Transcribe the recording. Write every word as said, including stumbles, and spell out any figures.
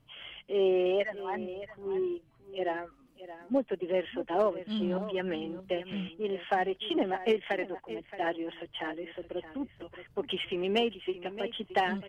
E erano anni in cui era, era molto diverso da oggi, mm. ovviamente, il fare cinema e il fare documentario sociale soprattutto, pochissimi mezzi, capacità,